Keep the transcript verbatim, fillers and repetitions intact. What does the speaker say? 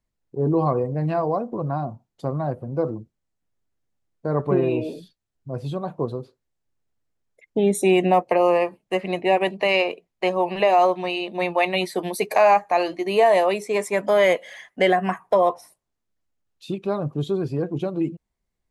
Él los había engañado o algo, nada, salen a defenderlo. Pero Sí, pues, así son las cosas. sí, sí, no, pero de- definitivamente dejó un legado muy, muy bueno y su música hasta el día de hoy sigue siendo de, de las más tops. Sí, claro, incluso se sigue escuchando.